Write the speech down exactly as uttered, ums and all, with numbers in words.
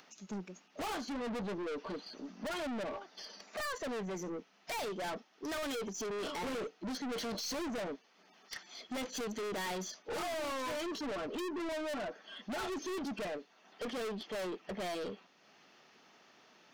Of course you will visit me, because why not? Constantly visit me. There you go. No need to see me. Wait, this could be trying to say them. Let's save them, guys. Oh, thank you, one. Even one work. Now we see it again. Okay, okay, okay.